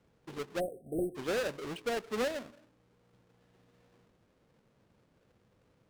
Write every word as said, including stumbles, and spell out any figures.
If that belief is there, but respect for them.